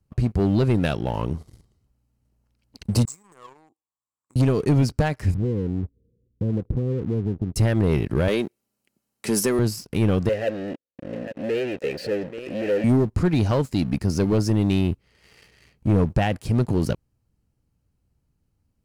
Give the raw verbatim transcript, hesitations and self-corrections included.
people living that long. Did you know, you know, it was back then when the planet wasn't contaminated, right? Because there was, you know, they hadn't made anything. So, you know, you were pretty healthy because there wasn't any, you know, bad chemicals that